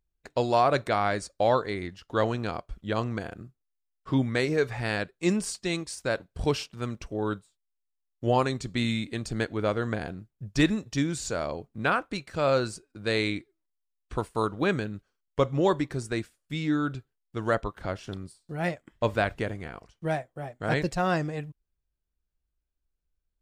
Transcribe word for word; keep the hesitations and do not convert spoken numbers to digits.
a lot of guys our age growing up, young men, who may have had instincts that pushed them towards wanting to be intimate with other men, didn't do so, not because they preferred women, but more because they feared the repercussions right. of that getting out. Right, right. Right. At the time, it